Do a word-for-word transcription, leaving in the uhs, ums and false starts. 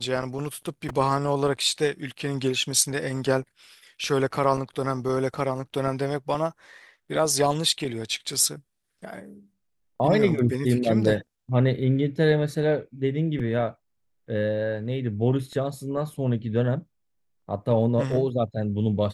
Yani bunu tutup bir bahane olarak işte ülkenin gelişmesinde engel, şöyle karanlık dönem, böyle karanlık dönem demek bana biraz yanlış geliyor açıkçası. Yani Aynı bilmiyorum, bu benim görüşteyim ben fikrim de. de. Hani İngiltere mesela dediğin gibi ya e, neydi Boris Johnson'dan sonraki dönem hatta ona Hı hı. o zaten bunun